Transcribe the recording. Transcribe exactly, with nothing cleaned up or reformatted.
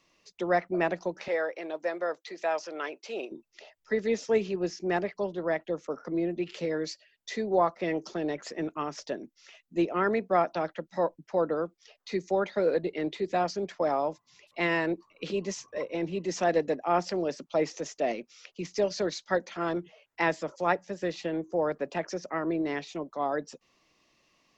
Direct Medical Care in November of two thousand nineteen. Previously, he was medical director for Community Care's two walk-in clinics in Austin. The Army brought Doctor Porter to Fort Hood in two thousand twelve, and he, and he decided that Austin was the place to stay. He still serves part-time as the flight physician for the Texas Army National Guard's